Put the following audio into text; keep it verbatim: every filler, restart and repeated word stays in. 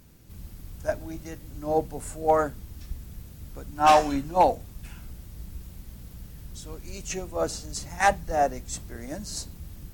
that we didn't know before, but now we know. So each of us has had that experience.